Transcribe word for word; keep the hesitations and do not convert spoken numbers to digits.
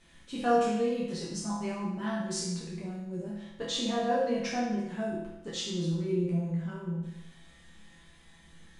She felt relieved that it was not the old man who seemed to be going with her, but she had only a trembling hope that she was really going home.